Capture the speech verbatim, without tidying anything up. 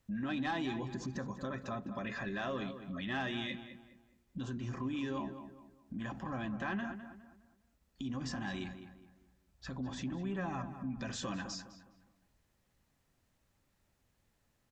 no hay nadie, vos te fuiste a acostar, estaba tu pareja al lado y no hay nadie, no sentís ruido, mirás por la ventana y no ves a nadie. O sea, como si no hubiera personas.